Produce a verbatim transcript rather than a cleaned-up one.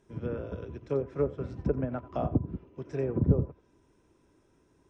قلت له فروس ترمي نقا وتري وثلوث